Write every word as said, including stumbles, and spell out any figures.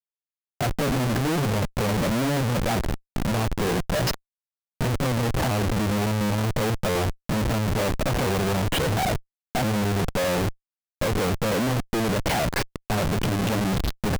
I couldn't agree with that point, but now that that's not the test, I think it's hard to be more and more faithful in terms of, okay, what do we actually have? And then we would say, okay, so it must be the text of the King James, the